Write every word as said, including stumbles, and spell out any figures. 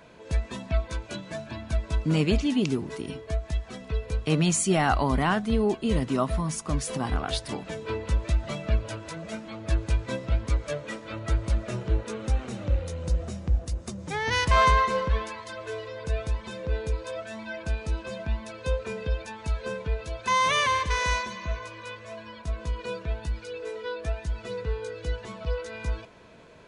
Nevidljivi ljudi. Emisija o radiju i radiofonskom stvaralaštvu.